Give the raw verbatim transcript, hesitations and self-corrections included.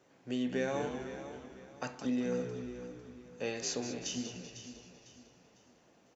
Maebelle, Artelia and Sonji